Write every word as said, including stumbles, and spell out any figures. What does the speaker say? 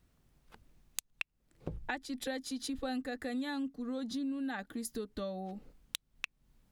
Atsitretsitsi ƒe ŋkeke nye ŋkuɖodzinu na kristotɔwo.